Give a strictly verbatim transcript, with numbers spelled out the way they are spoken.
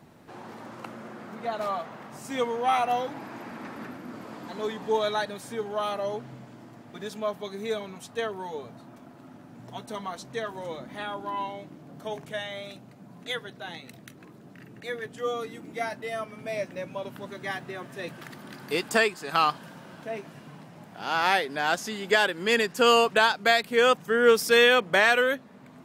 We got a Silverado. I know you boys like them Silverado, but this motherfucker here on them steroids. I'm talking about steroids, heroin, cocaine, everything. Every drug you can goddamn imagine, that motherfucker goddamn take it. It takes it, huh? Take it. All right, now I see you got it mini tubbed out back here, fuel cell, battery.